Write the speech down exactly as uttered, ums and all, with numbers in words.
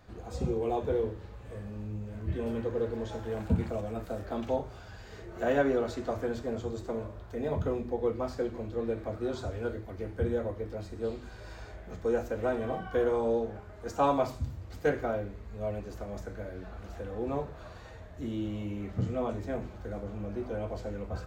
Ha sido igualado, pero en el último momento creo que hemos inclinado un poquito la balanza del campo. Y ahí ha habido las situaciones que nosotros también teníamos que ver un poco más el control del partido, sabiendo que cualquier pérdida, cualquier transición nos podía hacer daño, ¿no? Pero estaba más cerca del, nuevamente estaba más cerca del cero uno y pues una maldición, pegamos un maldito y no pasa, yo lo pasé.